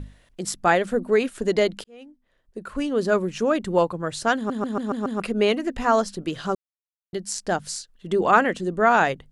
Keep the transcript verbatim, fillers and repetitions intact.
In spite of her grief for the dead king, the queen was overjoyed to welcome her son home, commanded the palace to be hung with stuffs to do honor to the bride.